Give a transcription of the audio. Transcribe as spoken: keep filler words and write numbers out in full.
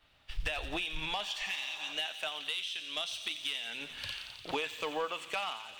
that we must have, and that foundation must begin with the Word of God.